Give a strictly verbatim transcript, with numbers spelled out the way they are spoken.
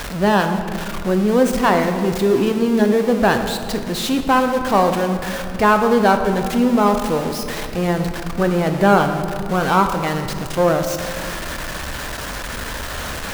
Then, when he was tired, he drew Evening under the bench, took the sheep out of the cauldron, gobbled it up in a few mouthfuls, and, when he had done, went off again into the forest.